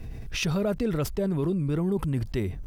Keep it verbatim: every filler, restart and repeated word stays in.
शहरातील रस्त्यांवरून मिरवणूक निघते.